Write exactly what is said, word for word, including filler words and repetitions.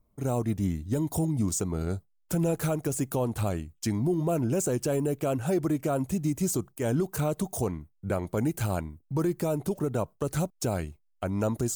ราวดีๆยังคงอยู่เสมอธนาคารกสิกรไทยจึงมุ่งมั่นและใส่ใจในการให้บริการที่ดีที่สุดแก่ลูกค้าทุกคนดังปณิธานบริการทุกระดับประทับใจอันนำไป